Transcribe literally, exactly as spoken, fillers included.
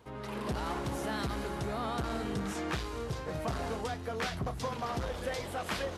If I could recollect before my days, I sit